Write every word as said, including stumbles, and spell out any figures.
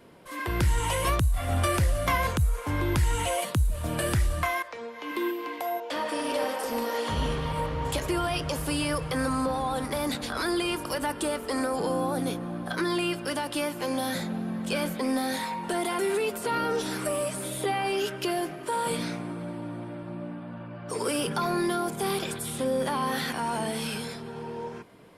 For you in the morning, I'ma leave without giving a warning. I'ma leave without giving a, giving a. But every time we say goodbye, we all know that it's a lie.